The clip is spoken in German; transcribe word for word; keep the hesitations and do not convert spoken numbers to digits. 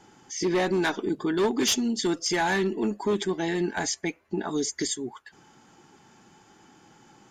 Sie werden nach ökologischen, sozialen und kulturellen Aspekten ausgesucht.